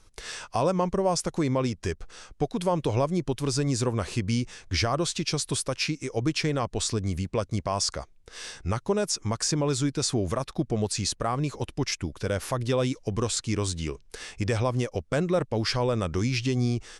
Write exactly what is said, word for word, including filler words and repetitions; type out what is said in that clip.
Ale mám pro vás takový malý tip. Pokud vám to hlavní potvrzení zrovna chybí, k žádosti často stačí i obyčejná poslední výplatní páska. Nakonec maximalizujte svou vratku pomocí správných odpočtů, které fakt dělají obrovský rozdíl. Jde hlavně o pendler paušále na dojíždění,